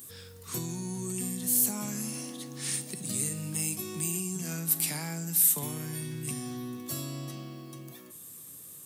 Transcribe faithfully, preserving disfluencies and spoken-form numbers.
Who would have thought that you'd make me love California?